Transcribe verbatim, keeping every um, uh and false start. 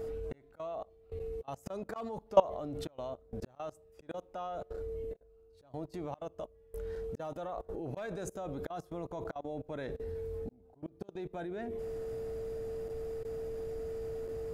एक आशंका मुक्त अंचल जहाँ स्थिरता चाहूँगी भारत जहाद्वारा उभय देश विकासमूलक काम उपर गुरुत्व दे पारिबे।